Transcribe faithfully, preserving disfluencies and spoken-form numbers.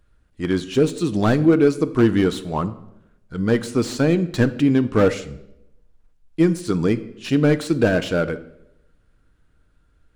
It is just as languid as the previous one, and makes the same tempting impression. Instantly she makes a dash at it.